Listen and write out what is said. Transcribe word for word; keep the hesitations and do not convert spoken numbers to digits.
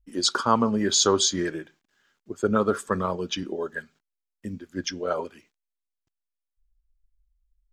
is commonly associated with another phrenology organ, individuality.